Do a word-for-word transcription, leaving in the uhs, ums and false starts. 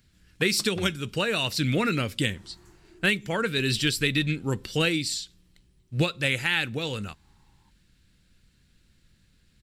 They still went to the playoffs and won enough games. I think part of it is just they didn't replace what they had well enough.